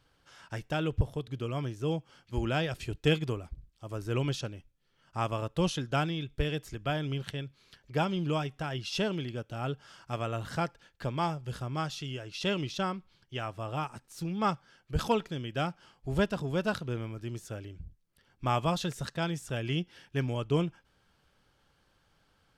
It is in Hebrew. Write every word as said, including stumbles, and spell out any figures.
הייתה לא פחות גדולה מזו, ואולי אף יותר גדולה, אבל זה לא משנה. העברתו של דניאל פרץ לביירן מינכן, גם אם לא הייתה הישר מליגת העל, אבל על אחת כמה וכמה שהיא הישר משם, היא העברה עצומה בכל קנה מידה, ובטח ובטח בממדים ישראלים. מעבר של שחקן ישראלי למועדון